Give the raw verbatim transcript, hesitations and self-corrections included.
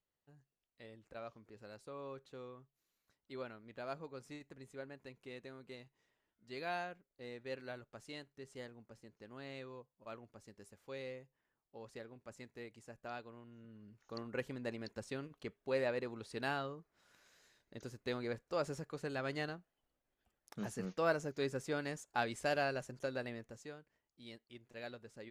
El trabajo empieza a las ocho. Y bueno, mi trabajo consiste principalmente en que tengo que llegar, eh, ver a los pacientes, si hay algún paciente nuevo, o algún paciente se fue, o si algún paciente quizás estaba con un, con un régimen de alimentación que puede haber evolucionado. Entonces tengo que ver todas esas cosas en la mañana, hacer Ujú. todas las actualizaciones, avisar a la central de alimentación y, en- y entregar los, desayu-